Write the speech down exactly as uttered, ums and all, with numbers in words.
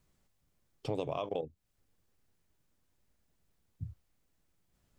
정답 악어.